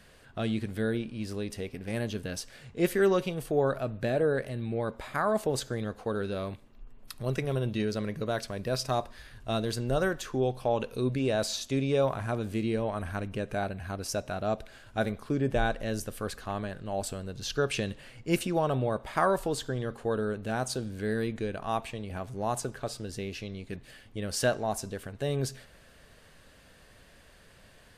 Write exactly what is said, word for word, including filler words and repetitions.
Uh, you can very easily take advantage of this. If you're looking for a better and more powerful screen recorder though, one thing I'm going to do is I'm going to go back to my desktop. Uh, there's another tool called O B S Studio. I have a video on how to get that and how to set that up. I've included that as the first comment and also in the description. If you want a more powerful screen recorder, that's a very good option. You have lots of customization. You could, you know, set lots of different things.